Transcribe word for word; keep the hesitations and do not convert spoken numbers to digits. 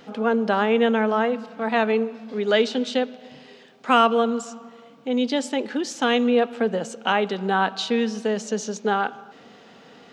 one dying in our life or having relationship problems, and you just think, who signed me up for this? I did not choose this. This is not